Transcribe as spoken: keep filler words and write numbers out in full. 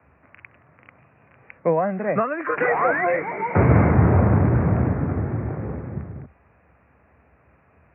Oh, Andre. Non lo dico te. Andre.